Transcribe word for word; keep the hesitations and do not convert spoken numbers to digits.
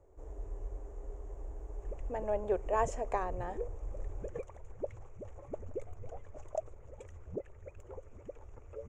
มันวันหยุดราชการนะ